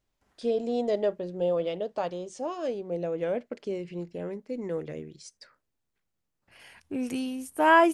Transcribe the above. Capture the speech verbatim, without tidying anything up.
Qué lindo, no, pues me voy a anotar esa y me la voy a ver porque definitivamente no la he visto. Listo. Ay,